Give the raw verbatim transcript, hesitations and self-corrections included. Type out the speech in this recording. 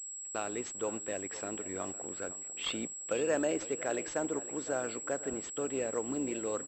L-a ales domn pe Alexandru Ioan Cuza și părerea mea este că Alexandru Cuza a jucat în istoria românilor